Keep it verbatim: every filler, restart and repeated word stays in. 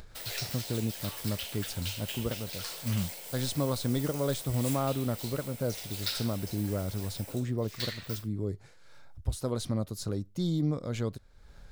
Všechno chtěli mít nad, nad Kejcem, nad Kubernetes. Mm. Takže jsme vlastně migrovali z toho nomádu na Kubernetes, protože chceme, aby ty vývojáři vlastně používali Kubernetes k vývoji. Postavili jsme na to celý tým, že